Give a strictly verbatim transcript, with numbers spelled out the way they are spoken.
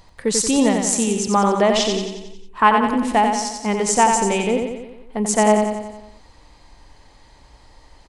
Christina seized Monaldeschi, had him confess and assassinated, and said,